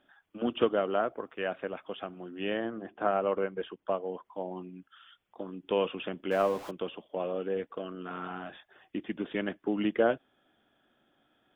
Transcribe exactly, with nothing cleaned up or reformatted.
mucho que hablar porque hace las cosas muy bien, está al orden de sus pagos con, con todos sus empleados, con todos sus jugadores, con las instituciones públicas.